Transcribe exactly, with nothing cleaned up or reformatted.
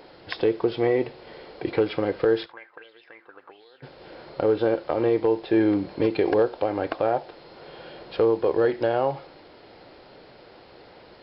mistake was made, because when I first connected everything to the board, I was uh, unable to make it work by my clap. So, but right now,